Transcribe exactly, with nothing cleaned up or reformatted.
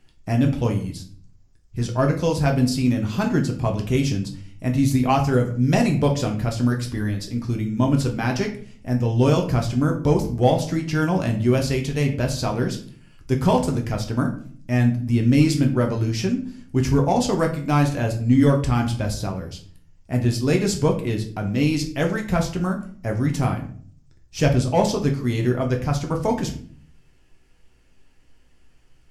and employees. His articles have been seen in hundreds of publications, and he's the author of many books on customer experience, including Moments of Magic and The Loyal Customer, both Wall Street Journal and U S A Today bestsellers, The Cult of the Customer, and The Amazement Revolution, which were also recognized as New York Times bestsellers. And his latest book is Amaze Every Customer, Every Time. Shep is also the creator of the Customer Focus